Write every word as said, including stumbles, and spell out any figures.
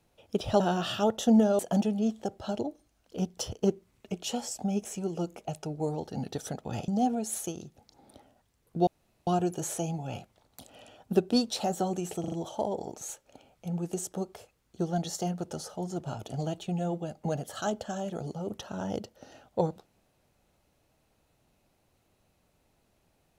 It helps uh, how to know underneath the puddle. It, it, it just makes you look at the world in a different way. Never see water the same way. The beach has all these little holes, and with this book, you'll understand what those holes are about and let you know when, when it's high tide or low tide, or